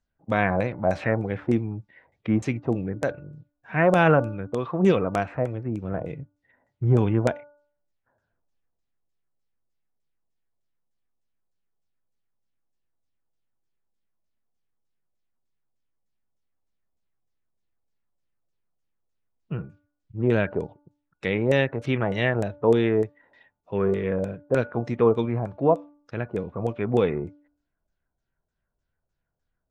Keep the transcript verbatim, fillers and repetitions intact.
Bà đấy, bà xem một cái phim Ký sinh trùng đến tận hai ba lần rồi, tôi không hiểu là bà xem cái gì mà lại nhiều như vậy. Ừm, như là, kiểu, cái, cái phim này nhá là tôi hồi, ờ tức là công ty tôi là công ty Hàn Quốc, thế là, kiểu, có một cái buổi